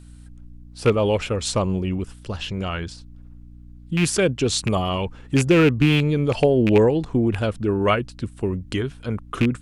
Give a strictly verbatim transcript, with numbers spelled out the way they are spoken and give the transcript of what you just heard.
said Aloshar suddenly with flashing eyes. You said just now, is there a being in the whole world who would have the right to forgive and could